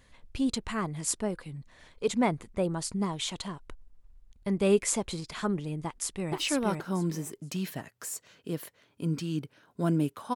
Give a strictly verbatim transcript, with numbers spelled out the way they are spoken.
Peter Pan has spoken. It meant that they must now shut up. And they accepted it humbly in that spirit. Sherlock Holmes's defects, if indeed one may call